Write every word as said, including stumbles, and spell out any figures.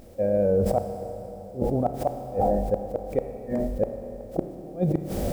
eh, una fase, perché eh, come